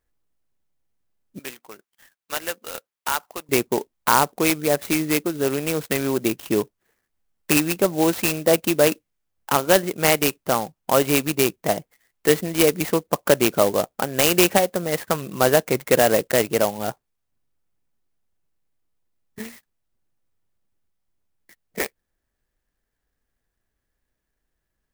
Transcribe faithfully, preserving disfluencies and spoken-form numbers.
बिल्कुल। मतलब अ, आप खुद देखो, आप कोई वेब सीरीज़ देखो, ज़रूरी नहीं उसने भी वो देखी हो। टीवी का वो सीन था कि भाई अगर ज मैं देखता हूँ और ये भी देखता है, तो इसने ये एपिसोड पक्का देखा होगा और नहीं देखा है तो मैं इसका मज़ा किरकिरा रह करके रहूँगा।